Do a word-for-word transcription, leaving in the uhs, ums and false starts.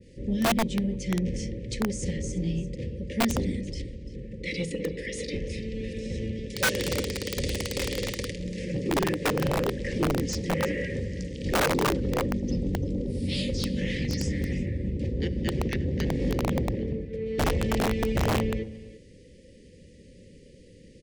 Why did you attempt to assassinate the president? That isn't the president. Let the outcomes there. It's